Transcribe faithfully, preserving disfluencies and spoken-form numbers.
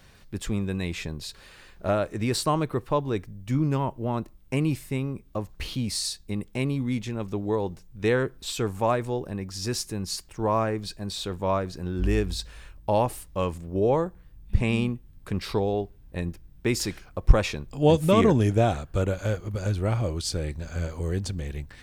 between the nations. Uh, the Islamic Republic do not want anything of peace in any region of the world. Their survival and existence thrives and survives and lives off of war, pain, control, and basic oppression. Well, not only that, but uh, as Raha was saying uh, or intimating,